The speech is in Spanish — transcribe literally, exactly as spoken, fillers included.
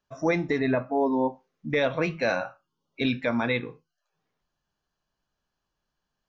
fuente del apodo de Ricard el camarero.